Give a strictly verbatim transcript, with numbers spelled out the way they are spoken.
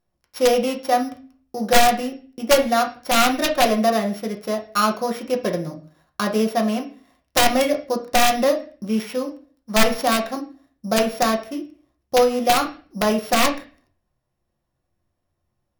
ചേടിചന്ദ്, ഉഗാദി ഇതെല്ലാം ചാന്ദ്ര കലണ്ടർ അനുസരിച്ച് ആഘോഷിക്കപ്പെടുന്നു. അതേസമയം തമിഴ് പുത്താണ്ട്, വിഷു, വൈശാഖം, ബൈസാഖി, പൊയില, ബൈസാഖ്,